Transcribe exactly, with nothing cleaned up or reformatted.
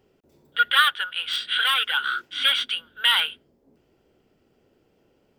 De datum is vrijdag zestien mei.